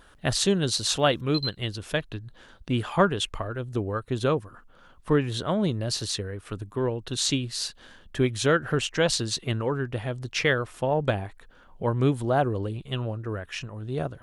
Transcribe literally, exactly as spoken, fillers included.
As soon as a slight movement is effected, the hardest part of the work is over, for it is only necessary for the girl to cease to exert her stresses in order to have the chair fall back or move laterally in one direction or the other.